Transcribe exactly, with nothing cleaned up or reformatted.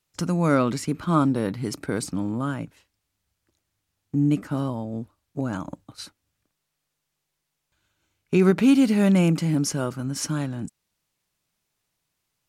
to the world as he pondered his personal life. Nicole Wells. He repeated her name to himself in the silence.